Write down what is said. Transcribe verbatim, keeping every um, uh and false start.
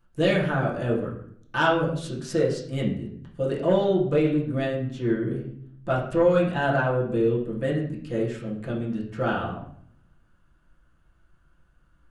There, however, our success ended, for the Old Bailey grand jury, by throwing out our bill, prevented the case from coming to trial.